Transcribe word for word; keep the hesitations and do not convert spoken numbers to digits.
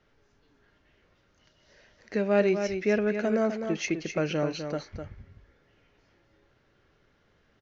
говорите первый канал включите пожалуйста